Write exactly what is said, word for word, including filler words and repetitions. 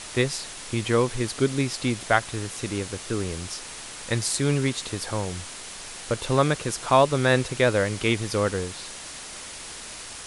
This, he drove his goodly steeds back to the city of the Pylians, and soon reached his home. But Telemachus called the men together and gave his orders.